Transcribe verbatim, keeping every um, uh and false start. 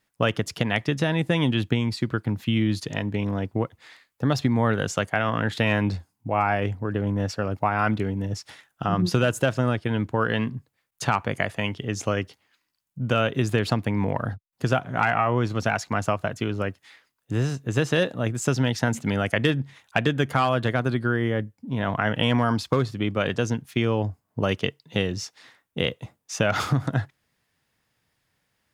like it's connected to anything, and just being super confused and being like, what, there must be more to this. Like, I don't understand why we're doing this, or like why I'm doing this. Um, mm-hmm. So that's definitely like an important topic, I think, is like the, is there something more? Because I, I always was asking myself that too, is like, is this, is this it? Like, this doesn't make sense to me. Like I did, I did the college, I got the degree, I, you know, I am where I'm supposed to be, but it doesn't feel like it is it. So